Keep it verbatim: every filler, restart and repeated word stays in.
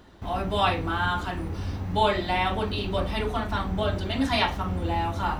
อ๋อบ่อยมากค่ะหนูบ่นแล้วบ่นอีกบ่นให้ทุกคนฟังบ่นจนไม่มีใครอยากฟังหนูแล้วค่ะ